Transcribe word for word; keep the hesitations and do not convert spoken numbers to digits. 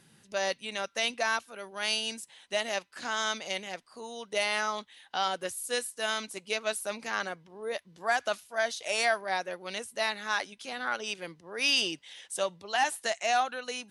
But, you know, thank God for the rains that have come and have cooled down uh, the system to give us some kind of bre- breath of fresh air, rather. When it's that hot, you can't hardly even breathe. So bless the elderly,